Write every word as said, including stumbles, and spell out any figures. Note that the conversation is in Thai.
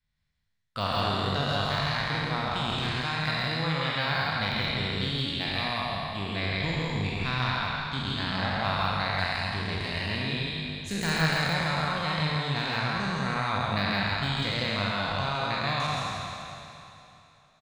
ก่อนอื่นต้องขอทักทายทุกความที่ทางบ้านกันด้วยนะครับในคืนนี้และก็อยู่ในทุกภูมิภาคที่ติดตามรับฟังรายการอยู่ในขณะนี้ซึ่งทางรายการของเราก็ยังมีหลากหลายเรื่องราวนะครับที่จะได้มาบอกเล่าและก็